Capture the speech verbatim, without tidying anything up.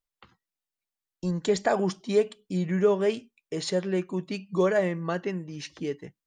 Inkesta guztiek hirurogei eserlekutik gora ematen dizkiete.